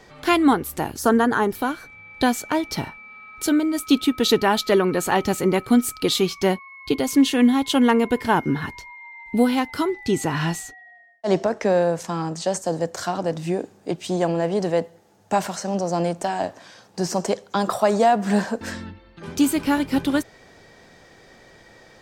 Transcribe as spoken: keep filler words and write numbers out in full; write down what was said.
Kein Monster, sondern einfach das Alter. Zumindest die typische Darstellung des Alters in der Kunstgeschichte, die dessen Schönheit schon lange begraben hat. Woher kommt dieser Hass? À l'époque, enfin, déjà, ça devait être rare d'être vieux. Et puis, à mon avis, il devait être pas forcément dans un état de santé incroyable. Diese Karikaturisten